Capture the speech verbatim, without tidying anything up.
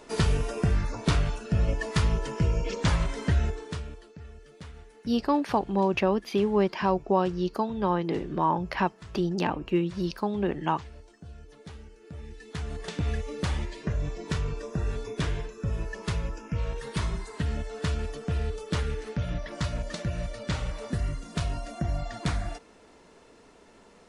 義工服務組只會透過義工內聯網及電郵與義工聯絡。